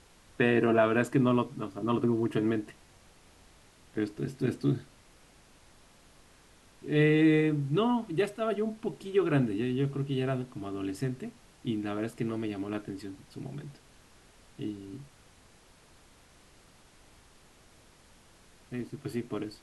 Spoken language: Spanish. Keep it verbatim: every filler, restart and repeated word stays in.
pero la verdad es que no lo, o sea, no lo tengo mucho en mente. Pero esto, esto, esto. Eh, no, ya estaba yo un poquillo grande, ya, yo creo que ya era como adolescente y la verdad es que no me llamó la atención en su momento. Y eh, sí, pues sí, por eso.